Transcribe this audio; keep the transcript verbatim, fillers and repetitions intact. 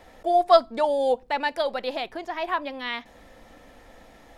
กูฝึกอยู่แต่มาเกิดอุบัติเหตุขึ้นจะให้ทำยังไง